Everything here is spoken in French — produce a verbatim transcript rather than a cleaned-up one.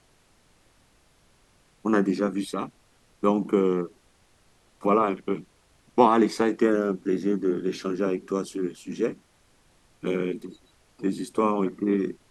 On a déjà vu ça. Donc, euh, voilà un peu. Bon, allez, ça a été un plaisir de d'échanger avec toi sur le sujet. Euh, tes tes histoires ont été